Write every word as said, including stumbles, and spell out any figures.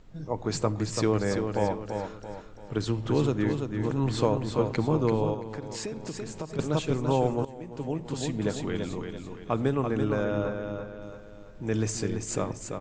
ho questa ambizione un po' presuntuosa di, non lo so, in qualche modo sento che sta per nascere un nuovo movimento molto simile a quello, almeno nel, nell'essenza.